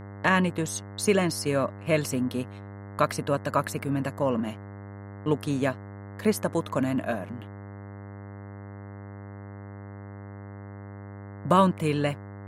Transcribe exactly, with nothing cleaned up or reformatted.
Äänitys Silensio Helsinki kaksituhattakaksikymmentäkolme. Lukija Krista Putkonen-Örn. Bountylle